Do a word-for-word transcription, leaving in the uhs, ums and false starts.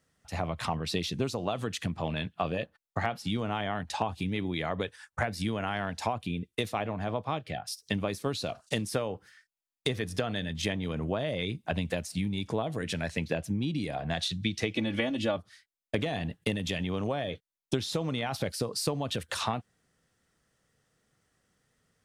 to have a conversation. There's a leverage component of it. Perhaps you and I aren't talking, maybe we are, but perhaps you and I aren't talking if I don't have a podcast and vice versa. And so if it's done in a genuine way, I think that's unique leverage. And I think that's media, and that should be taken advantage of, again, in a genuine way. There's so many aspects. So, so much of content